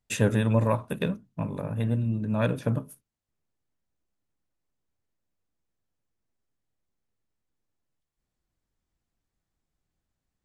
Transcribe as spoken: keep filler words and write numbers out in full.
شرير مرة واحدة كده، والله هي دي النوعية اللي بتحبها.